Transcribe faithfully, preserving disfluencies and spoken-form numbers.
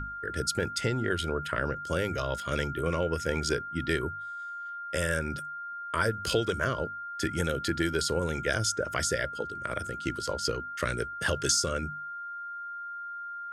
had spent ten years in retirement playing golf, hunting, doing all the things that you do. And I pulled him out to, you know, to do this oil and gas stuff. I say I pulled him out. I think he was also trying to help his son